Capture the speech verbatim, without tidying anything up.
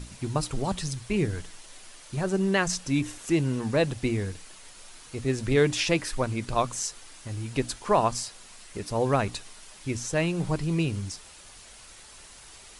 You must watch his beard. He has a nasty, thin, red beard. If his beard shakes when he talks, and he gets cross, it's all right. He is saying what he means.